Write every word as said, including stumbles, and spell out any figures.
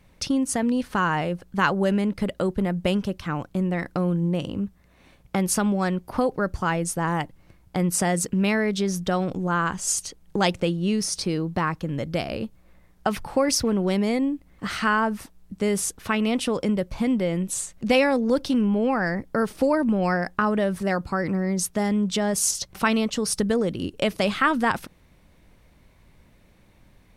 eighteen seventy-five that women could open a bank account in their own name. And someone, quote, replies that and says marriages don't last like they used to back in the day. Of course, when women have this financial independence, they are looking more or for more out of their partners than just financial stability. If they have that